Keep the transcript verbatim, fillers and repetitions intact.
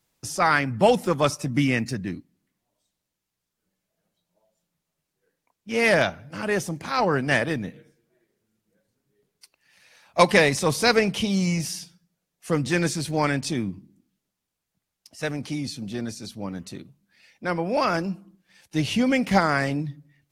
assigned both of us to be in to do. Yeah, now there's some power in that, isn't it? Okay, so seven keys from Genesis one and two. Seven keys from Genesis one and two. Number one, the humankind